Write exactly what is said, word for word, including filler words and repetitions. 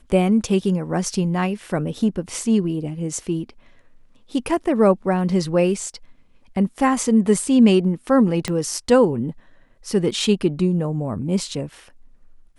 Then, taking a rusty knife from a heap of seaweed at his feet, he cut the rope round his waist and fastened the sea maiden firmly to a stone so that she could do no more mischief.